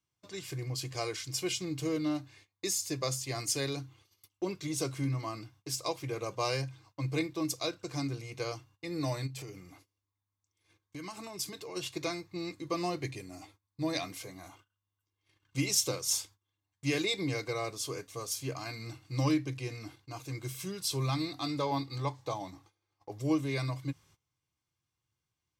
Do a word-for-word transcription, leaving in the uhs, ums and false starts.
Für die musikalischen Zwischentöne ist Sebastian Sell und Lisa Kühnemann ist auch wieder dabei und bringt uns altbekannte Lieder in neuen Tönen. Wir machen uns mit euch Gedanken über Neubeginne, Neuanfänge. Wie ist das? Wir erleben ja gerade so etwas wie einen Neubeginn nach dem gefühlt so lang andauernden Lockdown, obwohl wir ja noch mit